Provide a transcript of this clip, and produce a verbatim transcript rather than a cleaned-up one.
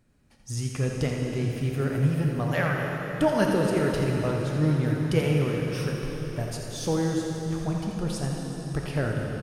Zika, dengue fever, and even malaria. Don't let those irritating bugs ruin your day or your trip. That's Sawyer's twenty percent Picardy.